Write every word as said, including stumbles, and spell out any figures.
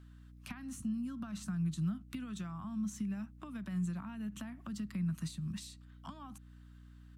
Kendisinin yıl başlangıcını bir Ocağı almasıyla bu ve benzeri adetler Ocak ayına taşınmış. on altı